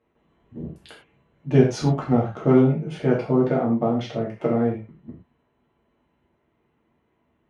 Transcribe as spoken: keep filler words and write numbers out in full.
Der Zug nach Köln fährt heute am Bahnsteig drei.